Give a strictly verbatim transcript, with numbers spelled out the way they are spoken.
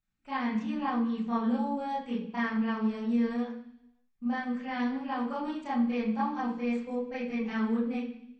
การที่เรามี ฟอลโลเวอร์ ติดตามเราเยอะๆบางครั้งเราก็ไม่จำเป็นต้องเอา เฟซบุ๊ก ไปเป็นอาวุธใน